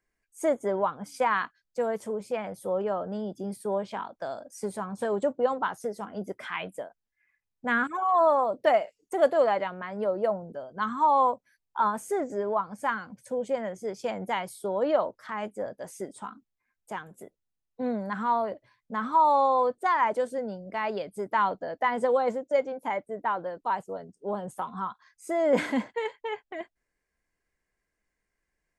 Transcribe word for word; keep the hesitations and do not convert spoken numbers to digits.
四指往下就会出现所有你已经缩小的视窗，所以我就不用把视窗一直开着。然后对，这个对我来讲蛮有用的。然后呃，四指往上出现的是现在所有开着的视窗这样子。嗯，然后然后再来就是你应该也知道的，但是我也是最近才知道的，不好意思，我很我很怂哈，是